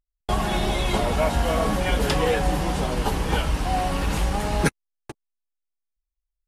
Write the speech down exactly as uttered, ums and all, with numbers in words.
That's what I'm